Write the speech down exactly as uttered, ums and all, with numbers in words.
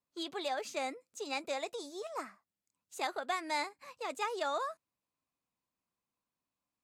一不留神竟然得了第一了。小伙伴们要加油哦！